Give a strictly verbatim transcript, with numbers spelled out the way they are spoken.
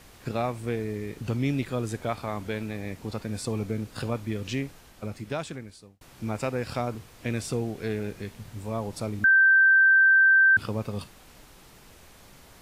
קרב דמים נקרא לזה ככה בין קבוצת אן אס או לבין חברת בי אר ג'י על עתידה של אן אס או. מהצד האחד אן אס או כבר רוצה למנוע חברת הרחב